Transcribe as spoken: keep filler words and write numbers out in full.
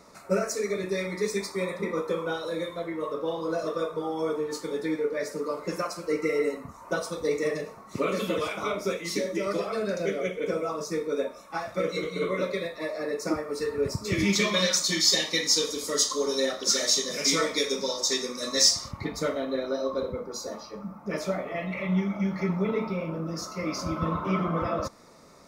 But that's what they're going to do. We're just explaining people have done that. They're going to maybe run the ball a little bit more. They're just going to do their best to run because that's what they did. And that's what they did. In well, the first like sure, no, no, no, no, no. Don't honestly with it. Uh, but you, you were looking at, at a time was it was two, two minutes, two seconds of the first quarter they had possession. If that's you right. don't give the ball to them, then this could turn into a little bit of a procession. That's right. And and you you can win a game in this case even even without.